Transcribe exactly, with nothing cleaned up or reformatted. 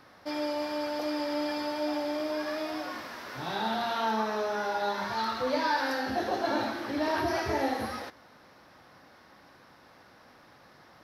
Ah, ako yan. Ilang seconds?